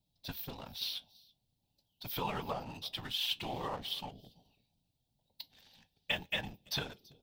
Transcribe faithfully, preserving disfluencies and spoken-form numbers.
to fill us, to fill our lungs, to restore our soul, and, and to